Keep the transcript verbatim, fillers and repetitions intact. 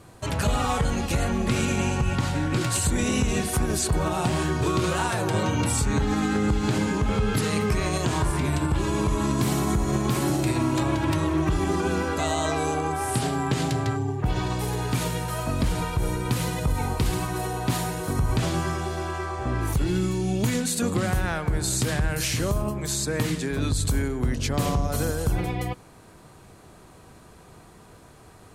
Cotton candy looks sweet for the squad, but I want to take care of you. Get on the colorful. Through Instagram we send short messages to each other.